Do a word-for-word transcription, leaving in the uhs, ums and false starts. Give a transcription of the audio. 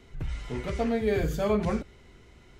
कोलकाता में ये seven one